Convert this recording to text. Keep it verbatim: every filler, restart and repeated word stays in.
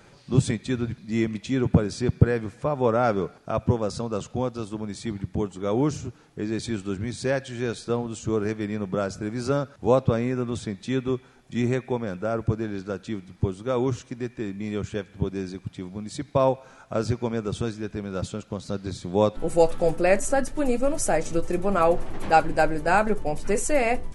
no sentido de, de emitir o parecer prévio favorável à aprovação das contas do município de Porto Gaúcho, exercício dois mil e sete, gestão do senhor Reverino Braz Trevisan. Voto ainda no sentido de recomendar ao Poder Legislativo de Porto Gaúcho que determine ao chefe do Poder Executivo Municipal as recomendações e determinações constantes desse voto. O voto completo está disponível no site do Tribunal, w w w ponto t c e